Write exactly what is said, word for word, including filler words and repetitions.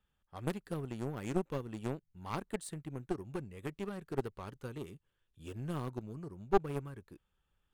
அமெரிக்காவுலயும் ஐரோப்பாவுலயும் market sentiment ரொம்ப நெகட்டிவா இருக்கிறத பார்த்தாலே என்ன ஆகுமோன்னு ரொம்ப பயமா இருக்கு.